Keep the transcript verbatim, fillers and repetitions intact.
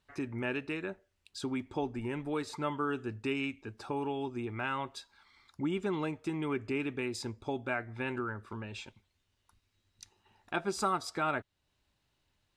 metadata. So we pulled the invoice number, the date, the total, the amount. We even linked into a database and pulled back vendor information. Effisoft's got a